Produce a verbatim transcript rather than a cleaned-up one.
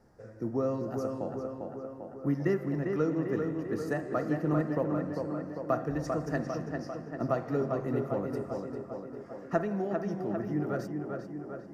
the world as a whole. We live in a global village beset by economic problems, by political tension, and by global inequality. Having more people with university